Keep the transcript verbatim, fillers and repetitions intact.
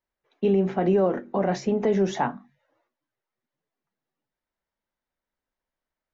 I l'inferior o recinte jussà.